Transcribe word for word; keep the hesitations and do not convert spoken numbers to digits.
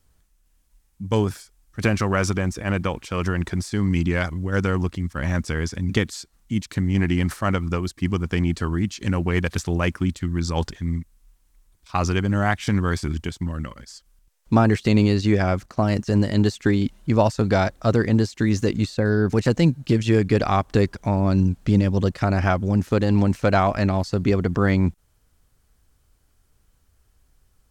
both potential residents and adult children consume media, where they're looking for answers, and gets each community in front of those people that they need to reach in a way that is likely to result in positive interaction versus just more noise. My understanding is you have clients in the industry. You've also got other industries that you serve, which I think gives you a good optic on being able to kind of have one foot in, one foot out, and also be able to bring